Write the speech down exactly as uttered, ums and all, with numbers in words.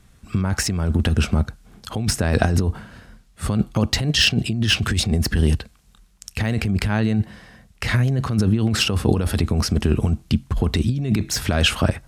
Maximal guter Geschmack. Homestyle, also von authentischen indischen Küchen inspiriert. Keine Chemikalien, keine Konservierungsstoffe oder Verdickungsmittel und die Proteine gibt's fleischfrei.